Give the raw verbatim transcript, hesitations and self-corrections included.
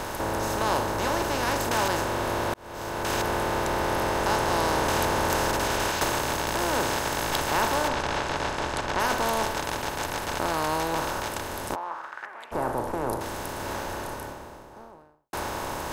Smell. The only thing I smell is... Uh-oh. Hmm. Apple? Apple. Oh. Oh, I like apple too.